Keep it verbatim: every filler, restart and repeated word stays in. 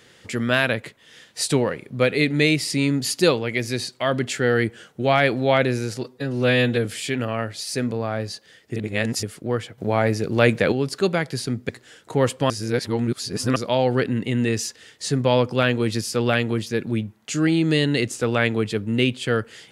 dramatic story, but it may seem still like, is this arbitrary? Why why does this land of Shinar symbolize the end of worship? Why is it like that? Well, let's go back to some correspondences. It's all written in this symbolic language. It's the language that we dream in. It's the language of nature.